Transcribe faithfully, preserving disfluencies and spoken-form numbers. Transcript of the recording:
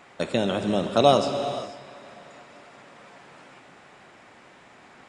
كان عثمان خلاص